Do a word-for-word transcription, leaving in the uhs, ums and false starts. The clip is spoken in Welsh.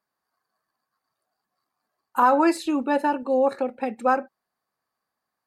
A oes rhywbeth ar goll o'r pedwar...